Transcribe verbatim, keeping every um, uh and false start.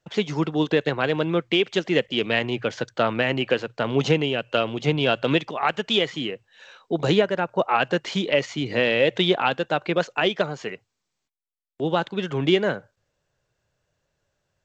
आपसे झूठ बोलते रहते हैं, हमारे मन में वो टेप चलती रहती है, मैं नहीं कर सकता, मैं नहीं कर सकता, मुझे नहीं आता, मुझे नहीं आता, मेरी को आदत ही ऐसी है। वो भैया अगर आपको आदत ही ऐसी है तो ये आदत आपके पास आई कहाँ से? वो बात को भी तो ढूंढिए ना।